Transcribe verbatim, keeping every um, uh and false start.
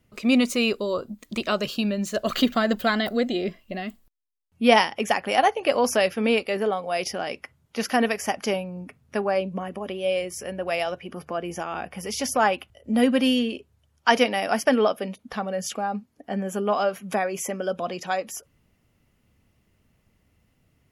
community or the other humans that occupy the planet with you, you know? Yeah, exactly. And I think it also, for me, it goes a long way to like just kind of accepting the way my body is and the way other people's bodies are. Because it's just like nobody, I don't know, I spend a lot of time on Instagram and there's a lot of very similar body types.